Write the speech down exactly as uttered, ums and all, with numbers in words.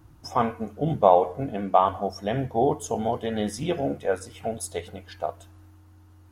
Fanden Umbauten im Bahnhof Lemgo zur Modernisierung der Sicherungstechnik statt.